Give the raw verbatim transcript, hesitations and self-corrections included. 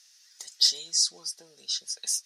The chase was delicious,